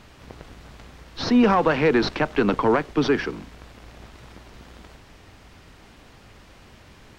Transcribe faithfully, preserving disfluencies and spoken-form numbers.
See how the head is kept in the correct position.